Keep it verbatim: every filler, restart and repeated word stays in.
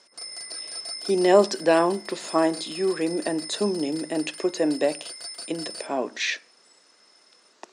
He knelt down to find Urim and Thummim and put them back in the pouch.